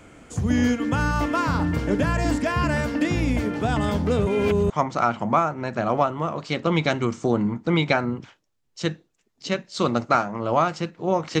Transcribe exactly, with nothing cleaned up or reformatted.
Sweet mama, your daddy's got M D, Bellum Blue ความสะอาดของบ้านในแต่ละวันว่าโอเคต้องมีการดูดฝุ่นต้องมีการเช็ดเช็ดส่วนต่างๆหรือว่าเช็ดอ้วกเช็ด